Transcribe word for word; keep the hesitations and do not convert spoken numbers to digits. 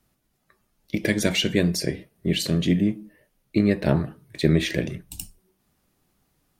I tak zawsze więcej, niż sądzili, i nie tam, gdzie myśleli.